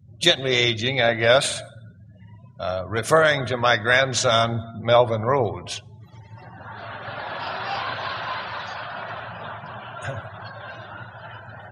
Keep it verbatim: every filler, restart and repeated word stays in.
gently aging, I guess, uh, referring to my grandson, Melvin Rhodes.